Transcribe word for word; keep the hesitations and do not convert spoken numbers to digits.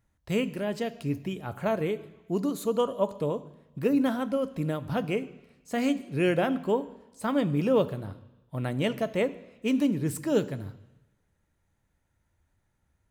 ᱛᱷᱮᱜᱨᱟᱡᱟᱜ ᱠᱤᱨᱛᱤ ᱟᱠᱷᱲᱟ ᱨᱮ ᱩᱫᱩᱜ ᱥᱚᱫᱚᱨ ᱚᱠᱛᱚ ᱜᱟᱭᱱᱟᱦᱟ ᱫᱚ ᱛᱤᱱᱟᱹᱜ ᱵᱷᱟᱜᱮ ᱥᱟᱹᱦᱤᱡ ᱨᱟᱹᱲᱟᱱ ᱠᱚ ᱥᱟᱣᱮ ᱢᱤᱞᱟᱹᱣ ᱟᱠᱟᱱᱟ ᱚᱱᱟ ᱧᱮᱞ ᱠᱟᱛᱮᱫ ᱤᱧ ᱫᱩᱧ ᱨᱟᱹᱥᱠᱟᱹ ᱟᱠᱟᱱᱟ ᱾